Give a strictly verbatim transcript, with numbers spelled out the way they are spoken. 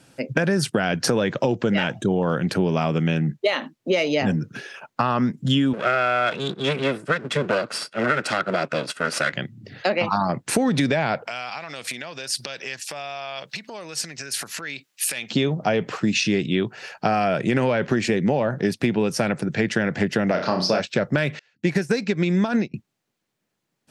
That is rad to like open yeah. that door and to allow them in. Yeah, yeah, yeah. And, um, you, uh, you, you've written two books, and we're going to talk about those for a second. Okay. Uh, before we do that, uh, I don't know if you know this, but if uh, people are listening to this for free, thank you. I appreciate you. Uh, you know who I appreciate more is people that sign up for the Patreon at patreon dot com slash Jeff May, because they give me money.